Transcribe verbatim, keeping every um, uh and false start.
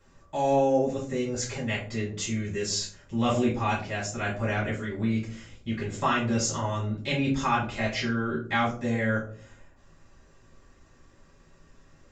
all the things connected to this lovely podcast that I put out every week. You can find us on any podcatcher out there.